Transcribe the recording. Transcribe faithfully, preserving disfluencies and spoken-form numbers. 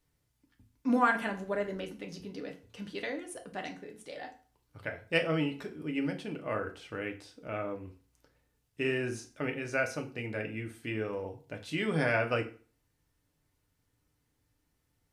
more on kind of what are the amazing things you can do with computers, but includes data. Okay. Yeah, I mean, you, you mentioned art, right? Um, is, I mean, is that something that you feel that you have, like,